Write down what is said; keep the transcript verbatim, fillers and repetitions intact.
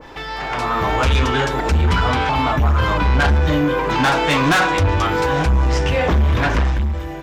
Uh, where you live or where you come from, I want to know nothing, nothing, nothing. You understand? I'm scared. Nothing.